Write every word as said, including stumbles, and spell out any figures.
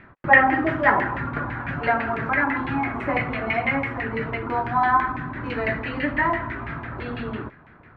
Para mí, ¿qué es glamour? Glamour para mí es ser quien eres, sentirte cómoda, divertirte y